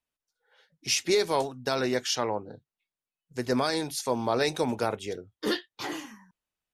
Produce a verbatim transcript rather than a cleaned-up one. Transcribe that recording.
I śpiewał dalej jak szalony, wydymając swą maleńką gardziel.